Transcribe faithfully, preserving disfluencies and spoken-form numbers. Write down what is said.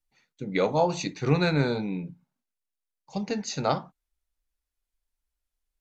좀 여과 없이 드러내는 컨텐츠나